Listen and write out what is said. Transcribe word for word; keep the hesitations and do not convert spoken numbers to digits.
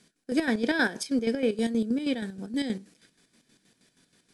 그게 아니라 지금 내가 얘기하는 인맥이라는 거는